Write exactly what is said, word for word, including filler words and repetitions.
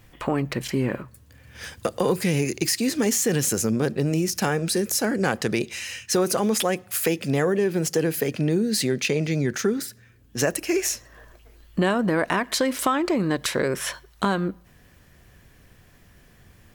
point of view. Okay, excuse my cynicism, but in these times, it's hard not to be. So it's almost like fake narrative instead of fake news? You're changing your truth? Is that the case? No, they're actually finding the truth. Um,